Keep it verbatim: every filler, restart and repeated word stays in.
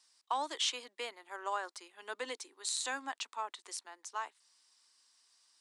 All that she had been in her loyalty, her nobility, was so much a part of this man's life.